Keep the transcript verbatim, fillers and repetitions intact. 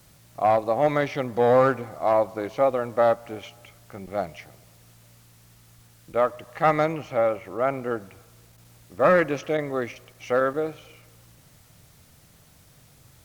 of the Home Mission Board of the Southern Baptist Convention. Doctor Cummins has rendered very distinguished service